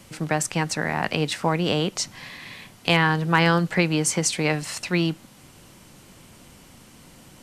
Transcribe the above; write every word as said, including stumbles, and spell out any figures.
from breast cancer at age forty-eight, and my own previous history of three